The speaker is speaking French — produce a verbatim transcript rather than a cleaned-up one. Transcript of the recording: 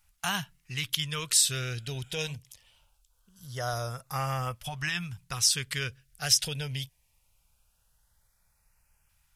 à l'équinoxe d'automne, il y a un problème parce que astronomique.